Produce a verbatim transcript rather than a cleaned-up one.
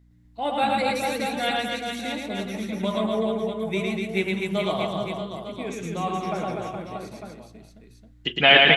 Ama ben de ekstra güvenlik bir şey yapmadım çünkü bana o veri devriminde lazım. Biliyorsun daha üç ay var. İkna etmek